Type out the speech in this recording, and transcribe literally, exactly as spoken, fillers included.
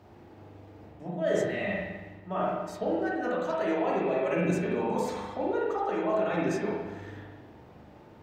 僕はですね、まあそんなになんか肩弱い弱い言われるんですけど、僕そんなに肩弱くないんですよ。